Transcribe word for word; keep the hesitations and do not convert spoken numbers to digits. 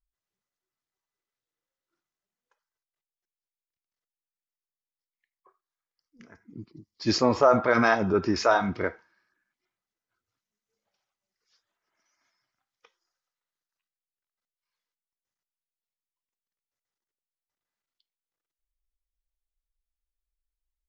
Ci sono sempre aneddoti, sempre.